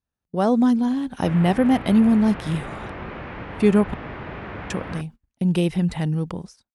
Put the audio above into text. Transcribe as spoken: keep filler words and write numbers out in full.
Well, my lad, I've never met anyone like you. Fyodor shortly and gave him ten rubles.